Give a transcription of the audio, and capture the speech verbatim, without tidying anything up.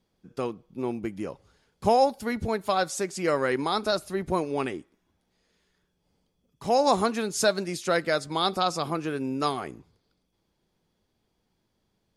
no big deal. Cole, three point five six E R A. Montas, three point one eight. Cole, one hundred seventy strikeouts. Montas, one hundred nine.